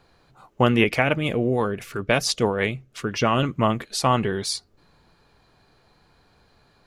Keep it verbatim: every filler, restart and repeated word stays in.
Won the Academy Award for Best Story for John Monk Saunders.